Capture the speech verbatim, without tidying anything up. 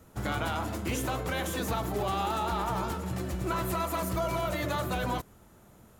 Cara está prestes a voar nas asas coloridas da emoção.